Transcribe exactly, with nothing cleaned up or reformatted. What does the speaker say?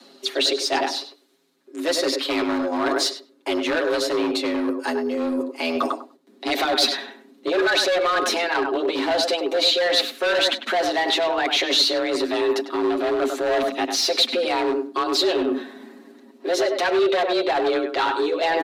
It's for success. This is Cameron Lawrence, and you're listening to A New Angle. Hey folks, the University of Montana will be hosting this year's first presidential lecture series event on November fourth at six p.m. on Zoom. Visit w w w dot u m